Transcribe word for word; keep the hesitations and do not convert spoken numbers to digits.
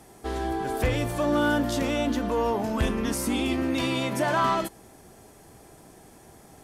the faithful, unchangeable witness He needs at all times.